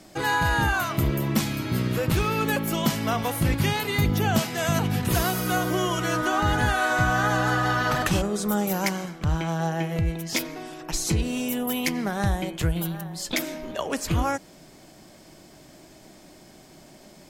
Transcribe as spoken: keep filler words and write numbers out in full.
بدون تو من واسه گریه کردم صد بهونه دارم. Close my eyes, I see you in my dreams. No, it's hard.